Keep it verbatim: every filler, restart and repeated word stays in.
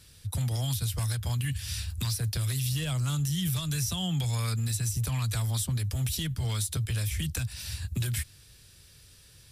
Encombrants se soit répandu dans cette rivière lundi vingt décembre, nécessitant l'intervention des pompiers pour stopper la fuite. Depuis